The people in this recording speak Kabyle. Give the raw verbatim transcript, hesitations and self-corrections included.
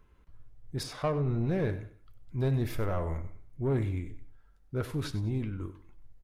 Isḥaṛen-nni nnan i Ferɛun: Wagi, d afus n Yillu.